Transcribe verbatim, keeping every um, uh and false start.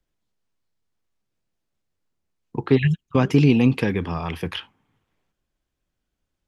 اوكي، لازم تبعتي لي لينك اجيبها على فكرة.